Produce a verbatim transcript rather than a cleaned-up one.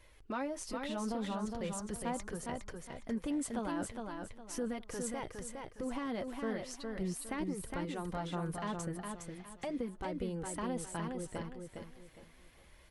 Marius took Jean Valjean's place beside Cosette, and things fell out, so that Cosette, who had at first been saddened by Jean Valjean's absence, ended by being satisfied with it.